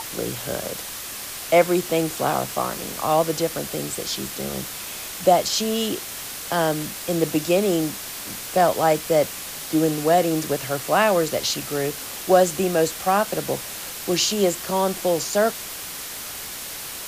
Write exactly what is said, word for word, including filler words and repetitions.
livelihood. Everything flower farming, all the different things that she's doing. That she, um, in the beginning, felt like that doing weddings with her flowers that she grew was the most profitable. Well, she has gone full circle.